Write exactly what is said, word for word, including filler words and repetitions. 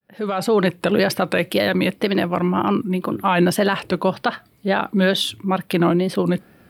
Hyvä suunnittelu ja strategia ja miettiminen varmaan on niin kuin aina se lähtökohta ja myös markkinoinnin